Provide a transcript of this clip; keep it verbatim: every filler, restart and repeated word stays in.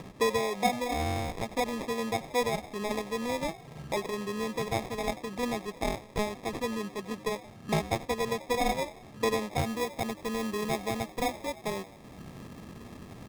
pero vamos a hacer un segundo aforo a finales de enero. El rendimiento graso de la aceituna quizás eh, está siendo un poquito más bajo de lo esperado, pero en cambio estamos teniendo unas buenas precios, pues